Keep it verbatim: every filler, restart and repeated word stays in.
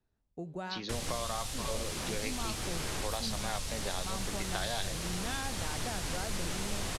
चीज़ों का और आप जो है कि थोड़ा समय अपने जहाज़ों पे बिताया है।